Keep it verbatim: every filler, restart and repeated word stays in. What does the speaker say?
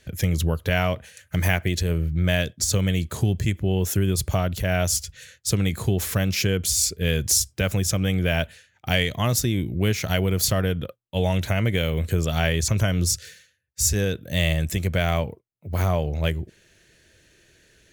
things worked out. I'm happy to have met so many cool people through this podcast, so many cool friendships. It's definitely something that I honestly wish I would have started a long time ago, because I sometimes sit and think about, wow, like